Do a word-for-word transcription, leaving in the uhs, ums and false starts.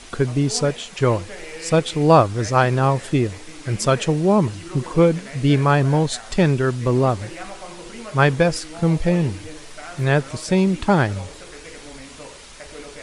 could be such joy, such love as I now feel, and such a woman who could be my most tender beloved, my best companion, and at the same time